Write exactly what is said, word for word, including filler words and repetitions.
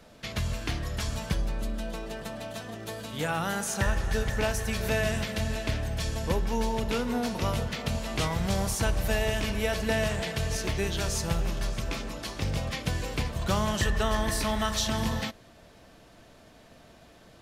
Y a un sac de plastique vert au bout de mon bras. Dans mon sac vert il y a de l'air, c'est déjà ça. Quand je danse en marchant,